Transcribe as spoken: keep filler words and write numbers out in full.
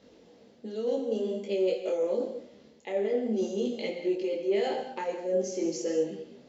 Lu Ming Teh Earl, Aaron Lee and Brigadier Ivan Simpson.